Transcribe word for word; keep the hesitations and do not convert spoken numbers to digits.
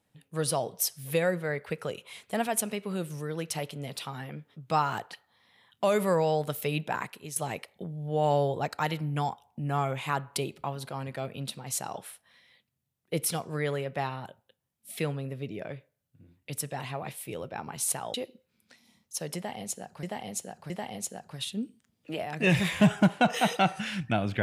results very, very quickly. Then I've had some people who have really taken their time, but overall the feedback is like, whoa, like I did not know how deep I was going to go into myself. It's not really about filming the video. It's about how I feel about myself. So did that answer that question? Did that answer that question? Did that answer that question? Yeah. Okay. That was great.